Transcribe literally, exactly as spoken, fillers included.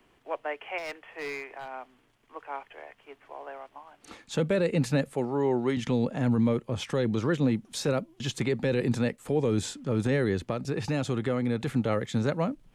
what they can to um, look after our kids while they're online. So Better Internet for Rural, Regional and Remote Australia was originally set up just to get better internet for those those areas, but it's now sort of going in a different direction. Is that right?